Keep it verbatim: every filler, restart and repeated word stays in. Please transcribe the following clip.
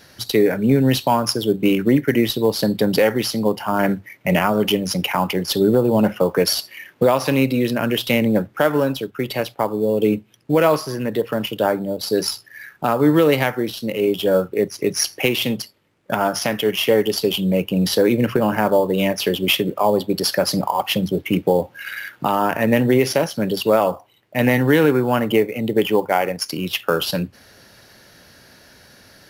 to immune responses would be reproducible symptoms every single time an allergen is encountered. So we really want to focus. We also need to use an understanding of prevalence or pretest probability. What else is in the differential diagnosis? Uh, we really have reached an age of it's, it's patient-centered uh, shared decision-making. So even if we don't have all the answers, we should always be discussing options with people. Uh, and then reassessment as well. And then really we want to give individual guidance to each person.